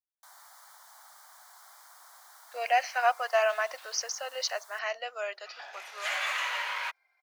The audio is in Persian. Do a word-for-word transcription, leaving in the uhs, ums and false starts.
دولت فقط با درآمد دو سه سالش از محل واردات خودرو